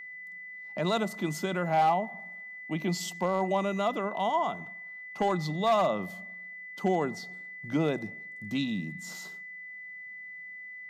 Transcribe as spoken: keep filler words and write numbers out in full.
And let us consider how we can spur one another on towards love, towards good deeds.